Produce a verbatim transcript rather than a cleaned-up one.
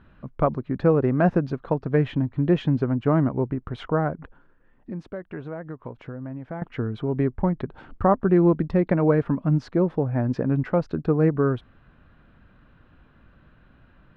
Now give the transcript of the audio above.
of public utility, methods of cultivation and conditions of enjoyment will be prescribed. Inspectors of agriculture and manufacturers will be appointed. Property will be taken away from unskillful hands and entrusted to laborers.